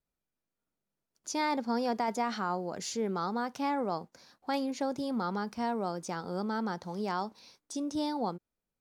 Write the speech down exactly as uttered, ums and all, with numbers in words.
亲爱的朋友，大家好，我是毛妈 Carol， 欢迎收听毛妈 Carol 讲鹅妈妈童谣。今天我们